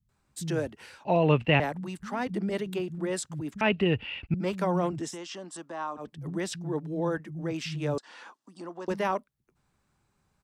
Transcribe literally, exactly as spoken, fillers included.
all of that. We've tried to mitigate risk. We've tried to make our own decisions about risk-reward ratios, you know, without